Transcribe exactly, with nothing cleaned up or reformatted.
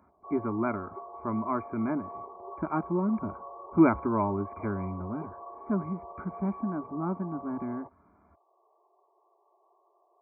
is a letter from Arsamene to Atalanta, who after all is carrying the letter. So his profession of love in the letter